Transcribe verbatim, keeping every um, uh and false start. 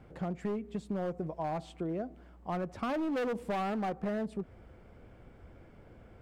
country just north of Austria. On a tiny little farm, my parents were